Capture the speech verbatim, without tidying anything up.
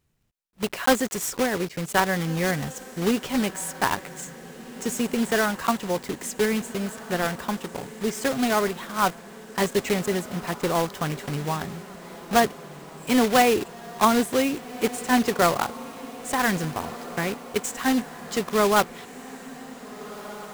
because it's a square between Saturn and Uranus, we can expect to see things that are uncomfortable, to experience things that are uncomfortable. We certainly already have, as the transit has impacted all of twenty twenty-one. But in a way, honestly, it's time to grow up. Saturn's involved, right? It's time to grow up.